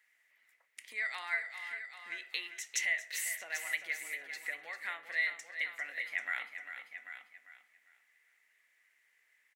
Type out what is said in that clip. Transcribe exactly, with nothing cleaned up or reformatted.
Here are the eight tips that I want to give you to feel more confident in front of the camera.